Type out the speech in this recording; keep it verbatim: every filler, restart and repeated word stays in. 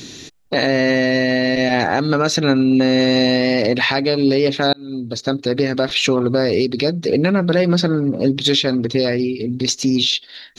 آه، اما مثلا آه، الحاجه اللي هي فعلا بستمتع بيها بقى في الشغل بقى ايه بجد، ان انا بلاقي مثلا البوزيشن بتاعي البرستيج،